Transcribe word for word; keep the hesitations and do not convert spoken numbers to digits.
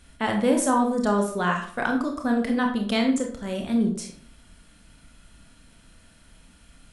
At this all the dolls laughed, for Uncle Clem could not begin to play any tune.